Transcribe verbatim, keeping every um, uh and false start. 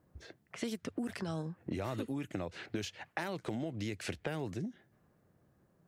Ik zeg het, de oerknal. Ja, de oerknal. Dus elke mop die ik vertelde,